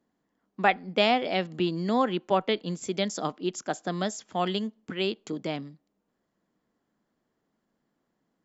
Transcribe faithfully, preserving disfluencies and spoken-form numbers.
but there have been no reported incidents of its customers falling prey to them